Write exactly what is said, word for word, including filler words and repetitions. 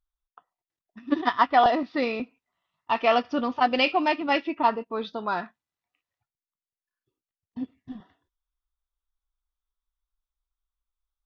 Aquela, assim, aquela que tu não sabe nem como é que vai ficar depois de tomar.